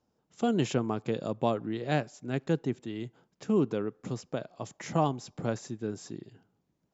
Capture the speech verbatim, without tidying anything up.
Financial market abroad reacts negatively to the prospect of Trump's presidency.